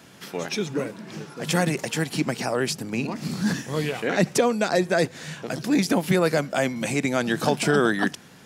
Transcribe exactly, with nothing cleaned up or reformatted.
For. It's just red. I try to I try to keep my calories to meat. Oh yeah. Sure. I don't know. I, I, I please don't feel like I'm I'm hating on your culture or your